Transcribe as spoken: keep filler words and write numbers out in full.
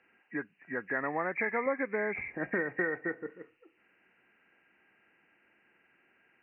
You're, you're going to want to take a look at this.